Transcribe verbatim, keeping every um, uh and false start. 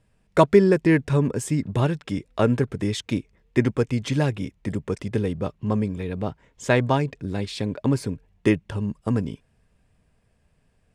ꯀꯄꯤꯂꯥ ꯇꯤꯔꯊꯝ ꯑꯁꯤ ꯚꯥꯔꯠꯀꯤ ꯑꯟꯙ꯭ꯔ ꯄ꯭ꯔꯗꯦꯁꯀꯤ ꯇꯤꯔꯨꯄꯇꯤ ꯖꯤꯂꯥꯒꯤ ꯇꯤꯔꯨꯄꯇꯤꯗ ꯂꯩꯕ ꯃꯃꯤꯡ ꯂꯩꯔꯕ ꯁꯥꯏꯕꯥꯏꯠ ꯂꯥꯏꯁꯪ ꯑꯃꯁꯨꯡ ꯇꯤꯔꯊꯝ ꯑꯃꯅꯤ꯫